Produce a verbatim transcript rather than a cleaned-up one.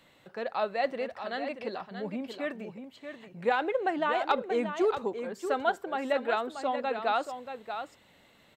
कर अवैध रेत खनन के खिलाफ मुहिम छेड़ दी। ग्रामीण महिलाएं अब एकजुट होकर समस्त महिला ग्राम सौंगा गांव